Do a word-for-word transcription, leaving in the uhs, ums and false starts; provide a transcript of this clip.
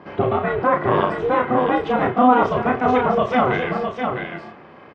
Toma ventajas y aprovecha de todas las ofertas y promociones.